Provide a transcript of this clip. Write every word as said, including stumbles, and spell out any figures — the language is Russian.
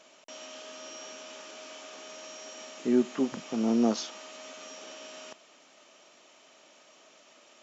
ютуб ананас